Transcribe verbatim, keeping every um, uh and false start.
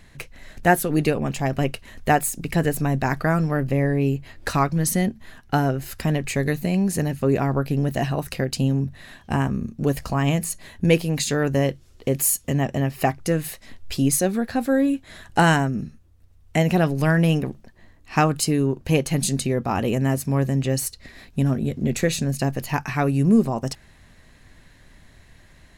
That's what we do at One Tribe. Like, that's because it's my background. We're very cognizant of kind of trigger things. And if we are working with a healthcare team um, with clients, making sure that it's an, an effective piece of recovery um, and kind of learning how to pay attention to your body. And that's more than just, you know, nutrition and stuff. It's how, how you move all the time.